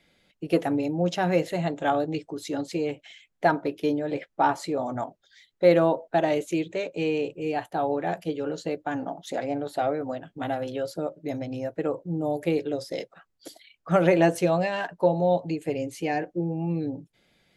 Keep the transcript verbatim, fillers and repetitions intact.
y que también muchas veces ha entrado en discusión si es tan pequeño el espacio o no. Pero para decirte, eh, eh, hasta ahora que yo lo sepa, no. Si alguien lo sabe, bueno, maravilloso, bienvenido, pero no que lo sepa. Con relación a cómo diferenciar un,